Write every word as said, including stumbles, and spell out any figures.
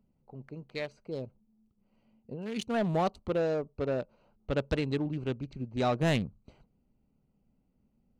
com quem quer se quer. Isto não é mote para, para, para prender o livre-arbítrio de alguém.